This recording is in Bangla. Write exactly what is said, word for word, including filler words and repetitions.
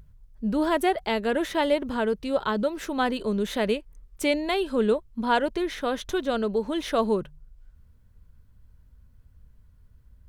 দুহাজার এগারো সালের ভারতীয় আদমশুমারি অনুসারে, চেন্নাই হল ভারতের ষষ্ঠ জনবহুল শহর।